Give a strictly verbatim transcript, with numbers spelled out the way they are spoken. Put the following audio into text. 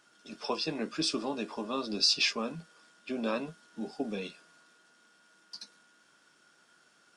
Ils proviennent le plus souvent des provinces de Sichuan, Yunnan ou Hubei.